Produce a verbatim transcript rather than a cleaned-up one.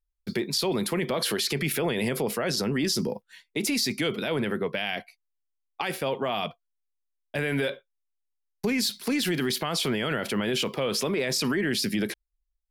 a bit insulting. twenty bucks for a skimpy filling and a handful of fries is unreasonable. It tasted good, but I would never go back. I felt robbed. And then the please, please read the response from the owner after my initial post. Let me ask the readers to view the